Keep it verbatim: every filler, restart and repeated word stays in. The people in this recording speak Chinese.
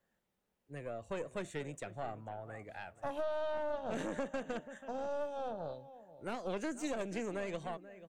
那个会会学你讲话的猫那个 app。哦哦。然后我就记得很清楚那一个画面，